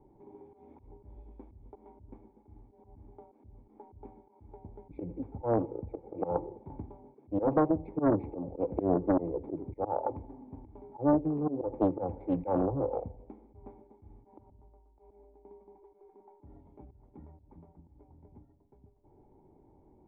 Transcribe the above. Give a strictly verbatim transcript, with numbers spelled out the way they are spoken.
She'd be harmless if the army. Nobody charged them what they were doing a good job. How do you know what they've actually done well?